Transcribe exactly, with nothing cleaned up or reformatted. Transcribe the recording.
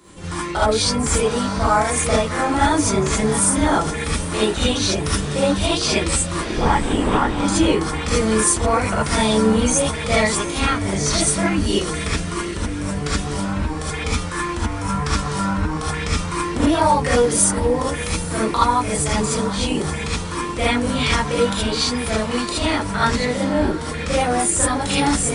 Ocean City, forest, lake, or mountains in the snow. Vacation, vacations. What do you want to do? Doing sport or playing music? There's a campus just for you. We all go to school from August until June. Then we have vacations where we camp under the moon. There are summer camps